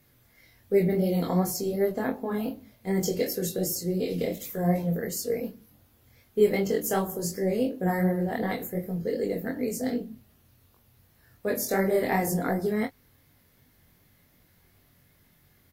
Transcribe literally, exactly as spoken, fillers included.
We had been dating almost a year at that point, and the tickets were supposed to be a gift for our anniversary. The event itself was great, but I remember that night for a completely different reason. What started as an argument